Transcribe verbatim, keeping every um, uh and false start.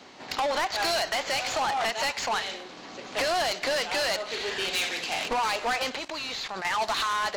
Oh, well, that's good. That's excellent. That's excellent. Good, good, good. It would be in every case. Right, right. And people use formaldehyde.